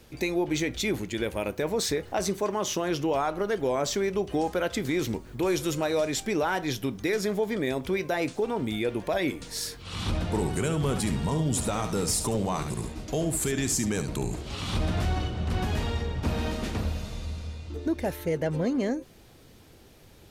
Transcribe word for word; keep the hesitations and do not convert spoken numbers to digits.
e tem o objetivo de levar até você as informações do agronegócio e do cooperativismo, dois dos maiores pilares do desenvolvimento e da economia do país. Programa de Mãos Dadas com o Agro. Oferecimento. No café da manhã,